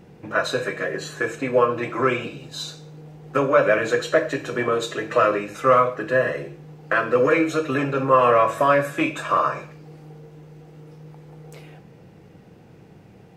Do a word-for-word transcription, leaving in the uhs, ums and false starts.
Pacifica is fifty-one degrees. The weather is expected to be mostly cloudy throughout the day, and the waves at Linda Mar are five feet high.